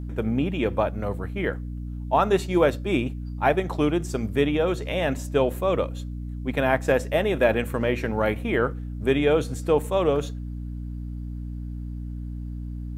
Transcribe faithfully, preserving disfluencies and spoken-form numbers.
the media button over here. On this U S B, I've included some videos and still photos. We can access any of that information right here, videos and still photos,